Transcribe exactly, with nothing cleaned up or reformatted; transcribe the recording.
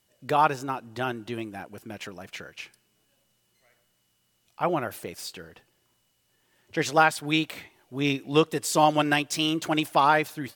God is not done doing that with Metro Life Church. I want our faith stirred. Church, last week we looked at Psalm one nineteen, twenty-five through